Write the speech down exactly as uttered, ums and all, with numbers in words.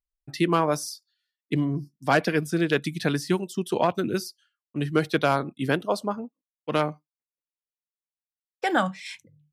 ein Thema, was im weiteren Sinne der Digitalisierung zuzuordnen ist und ich möchte da ein Event draus machen, oder? Genau.